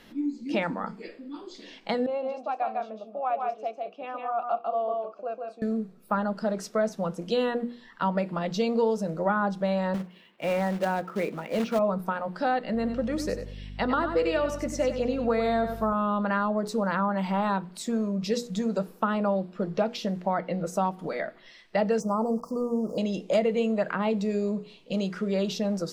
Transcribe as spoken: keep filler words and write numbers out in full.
camera. And then, just like I mentioned before, I just take the camera, upload the clip to Final Cut Express. Once again, I'll make my jingles in GarageBand and uh, create my intro in Final Cut and then produce it. And my videos could take anywhere from an hour to an hour and a half to just do the final production part in the software. That does not include any editing that I do, any creations of